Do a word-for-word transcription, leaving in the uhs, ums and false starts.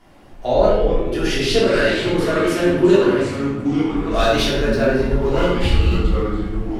और जो शिष्य बताए वो सारे सारे बूढ़े बताए। आदि शंकराचार्य जी ने बोला कि